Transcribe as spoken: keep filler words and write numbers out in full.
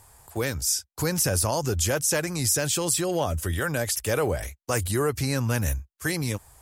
Quince. Quince has all the jet-setting essentials you'll want for your next getaway, like European linen, premium...